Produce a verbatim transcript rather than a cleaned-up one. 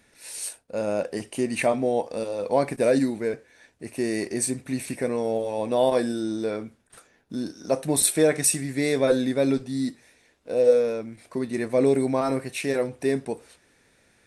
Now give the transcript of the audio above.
eh, e che diciamo, eh, o anche della Juve, e che esemplificano, no, il- l'atmosfera che si viveva, il livello di, ehm, come dire, valore umano che c'era un tempo.